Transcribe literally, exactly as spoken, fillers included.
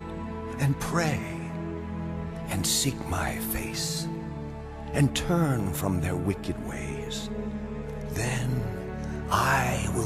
and pray and seek my face and turn from their wicked ways. Then I will